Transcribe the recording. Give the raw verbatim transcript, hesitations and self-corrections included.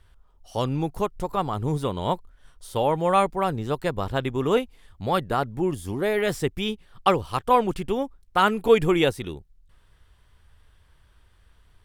সন্মুখত থকা মানুহজনক চৰ মৰাৰ পৰা নিজকে বাধা দিবলৈ মই দাঁতবোৰ জোৰেৰে চেপি আৰু হাতৰ মুঠিটো টানকৈ ধৰি আছিলোঁ।